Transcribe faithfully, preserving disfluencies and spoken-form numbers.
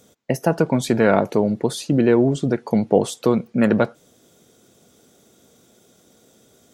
È stato considerato un possibile uso del composto nelle battaglie